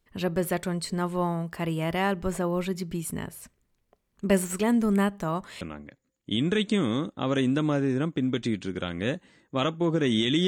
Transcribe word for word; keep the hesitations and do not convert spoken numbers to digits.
żeby zacząć nową karierę albo założyć biznes. Bez względu na to, இன்றைக்கும் அவரை இந்த மாதிரி தான் பின்பற்றிட்டு இருக்காங்க. வரப்போகிற எளிய